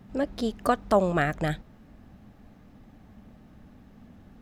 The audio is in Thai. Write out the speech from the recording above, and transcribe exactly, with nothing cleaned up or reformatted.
เมื่อกี้ก็ตรงมาร์กนะ